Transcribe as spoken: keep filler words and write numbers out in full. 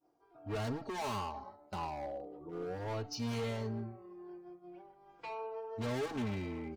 悬挂倒罗间。有女